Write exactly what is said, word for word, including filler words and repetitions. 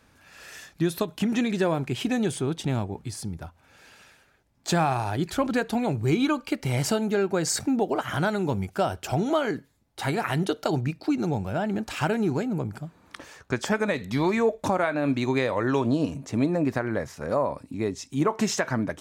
뉴스톱 김준일 기자와 함께 히든뉴스 진행하고 있습니다. 자, 이 트럼프 대통령 왜 이렇게 대선 결과에 승복을 안 하는 겁니까? 정말 자기가 안 졌다고 믿고 있는 건가요? 아니면 다른 이유가 있는 겁니까? 그 최근에 뉴요커라는 미국의 언론이 재밌는 기사를 냈어요. 이게 이렇게 시작합니다.